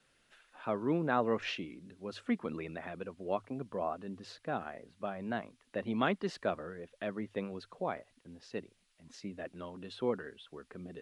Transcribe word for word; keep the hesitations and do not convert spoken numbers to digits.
Harun al-Rashid was frequently in the habit of walking abroad in disguise by night, that he might discover if everything was quiet in the city, and see that no disorders were committed.